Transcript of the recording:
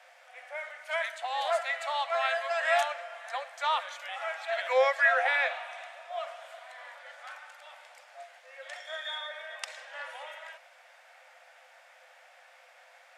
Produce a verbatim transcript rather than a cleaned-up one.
Stay tall, stay tall, Brian. Move around. Don't duck. It's going to go over your head.